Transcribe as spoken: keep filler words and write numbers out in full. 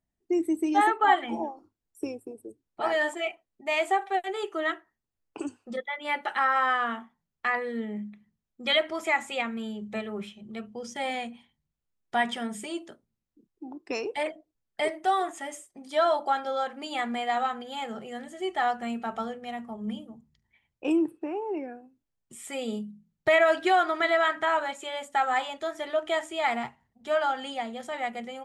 Sí, sí, sí, yo sé ¿Sabes cuál cuál es? es. Sí, sí, sí, Ok, claro. entonces, de esa película, yo tenía a, al... Yo le puse así a mi peluche, le puse pachoncito. Ok. En- Entonces, yo cuando dormía me daba miedo y no necesitaba que mi papá durmiera conmigo. ¿En serio? Sí, pero yo no me levantaba a ver si él estaba ahí. Entonces, lo que hacía era, yo lo olía, yo sabía que él tenía